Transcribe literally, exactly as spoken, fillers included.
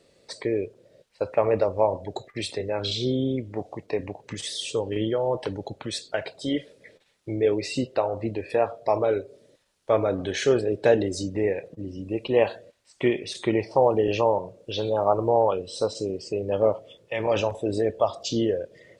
Parce que ça te permet d'avoir beaucoup plus d'énergie, beaucoup, t'es beaucoup plus souriant, t'es beaucoup plus actif, mais aussi t'as envie de faire pas mal, pas mal de choses et t'as les idées, euh, les idées claires. Ce que, ce que les font les gens, généralement, et ça c'est, c'est une erreur, et moi j'en faisais partie, euh,